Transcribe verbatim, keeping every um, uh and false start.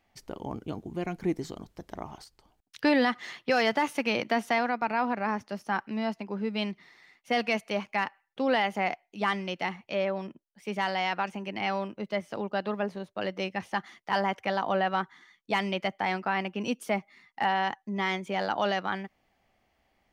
on jonkun verran kritisoinut tätä rahastoa. Kyllä, joo, ja tässäkin, tässä Euroopan rauhanrahastossa myös niin kuin hyvin selkeästi ehkä tulee se jännite E U:n sisällä ja varsinkin E U:n yhteisessä ulko- ja turvallisuuspolitiikassa tällä hetkellä oleva jännite, tai jonka ainakin itse ää, näen siellä olevan.